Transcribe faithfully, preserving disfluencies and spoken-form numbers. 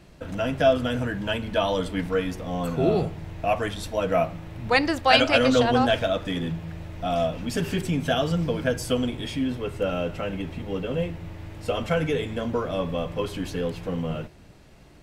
nine thousand nine hundred ninety dollars we've raised on cool. uh, Operation Supply Drop. When does Blaine take a shut off? I don't know when that got updated. Uh, we said fifteen thousand, but we've had so many issues with uh, trying to get people to donate. So I'm trying to get a number of uh, poster sales from... Uh,